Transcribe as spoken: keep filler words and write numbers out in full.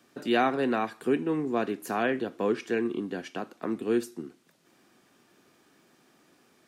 Jahre nach Gründung war die Zahl der Baustellen in der Stadt am größten.